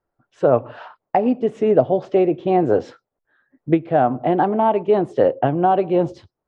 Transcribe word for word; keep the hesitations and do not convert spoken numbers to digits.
So I hate to see the whole state of Kansas become, and I'm not against it. I'm not against